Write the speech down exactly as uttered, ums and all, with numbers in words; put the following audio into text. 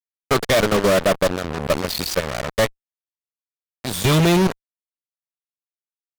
Okay, I don't know where I got that number, but let's just say that, okay? Zooming